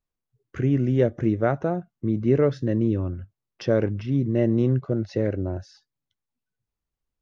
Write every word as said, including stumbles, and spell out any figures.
Pri lia privata mi diros nenion, ĉar ĝi ne nin koncernas.